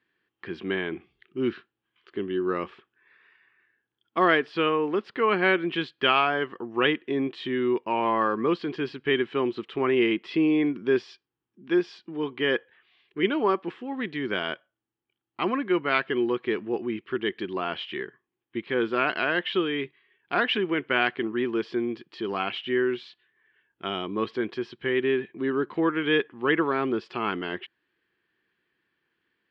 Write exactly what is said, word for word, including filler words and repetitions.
Because, man, oof, it's going to be rough. Alright, so let's go ahead and just dive right into our most anticipated films of twenty eighteen. This, this will get... Well, you know what? Before we do that, I want to go back and look at what we predicted last year. Because I, I actually... I actually went back and re-listened to last year's uh, most anticipated. We recorded it right around this time, actually.